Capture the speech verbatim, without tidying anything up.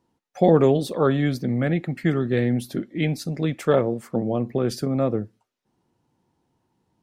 Portals are used in many computer games to instantly travel from one place to another.